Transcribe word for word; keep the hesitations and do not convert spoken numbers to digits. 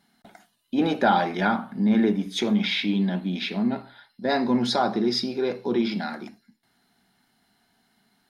In Italia, nelle edizioni Shin Vision, vengono usate le sigle originali.